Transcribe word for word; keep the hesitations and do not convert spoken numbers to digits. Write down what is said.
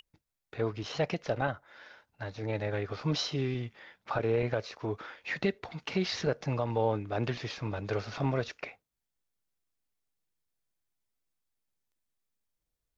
배우기 시작했잖아. 나중에 내가 이거 솜씨 발휘해가지고 휴대폰 케이스 같은 거 한번 만들 수 있으면 만들어서 선물해줄게.